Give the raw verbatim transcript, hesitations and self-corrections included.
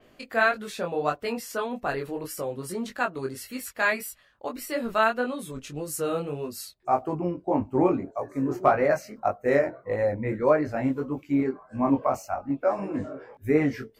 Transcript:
Ricardo chamou atenção para a evolução dos indicadores fiscais observada nos últimos anos. Há todo um controle, ao que nos parece, até é, melhores ainda do que no ano passado. Então, vejo